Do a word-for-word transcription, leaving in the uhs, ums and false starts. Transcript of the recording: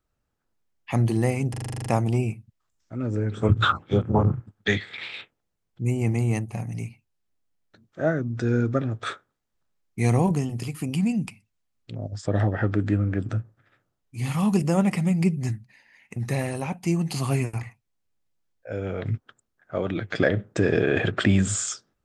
الحمد لله. انت بتعمل ايه؟ انا زي الفل. إيه اخبارك؟ ايه؟ مية مية. انت عامل ايه؟ قاعد آه، بلعب. يا راجل انت ليك في الجيمنج؟ آه، الصراحه بحب الجيمنج جدا. يا راجل ده وانا كمان جدا. انت لعبت ايه وانت صغير؟ أه هقول لك لعبت آه، هيركليز.